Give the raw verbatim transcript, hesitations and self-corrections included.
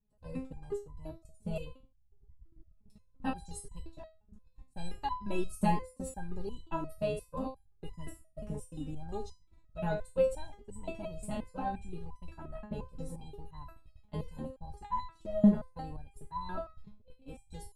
openness you'll be able to see. That was just a picture. So that made sense to somebody on Facebook because they can see the image. But on Twitter, it doesn't make any sense. Why would you even click on that link? It doesn't even have any kind of call to action or tell you what it's about. It's just